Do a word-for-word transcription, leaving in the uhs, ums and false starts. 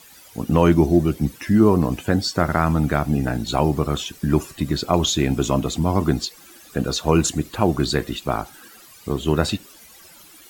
und neu gehobelten Türen und Fensterrahmen gaben ihnen ein sauberes, luftiges Aussehen, besonders morgens, wenn das Holz mit Tau gesättigt war, so dass sie